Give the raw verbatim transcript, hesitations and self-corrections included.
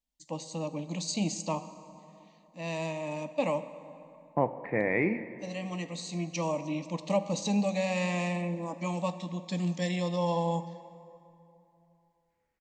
disposta da quel grossista. Eh, però Ok. vedremo nei prossimi giorni. Purtroppo, essendo che abbiamo fatto tutto in un periodo